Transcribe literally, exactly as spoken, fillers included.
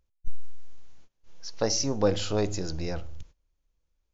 спасибо большое тебе сбер